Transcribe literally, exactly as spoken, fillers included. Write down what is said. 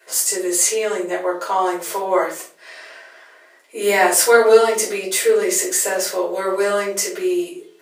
to this healing that we're calling forth. Yes, we're willing to be truly successful. We're willing to be